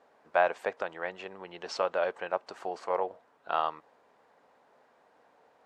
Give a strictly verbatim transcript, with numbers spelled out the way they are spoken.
bad effect on your engine when you decide to open it up to full throttle. Um,